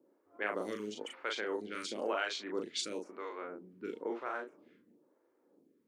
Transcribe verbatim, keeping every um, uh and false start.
Maar ja, bij Hardels als per se organisatie zijn alle eisen die worden gesteld door uh, de overheid.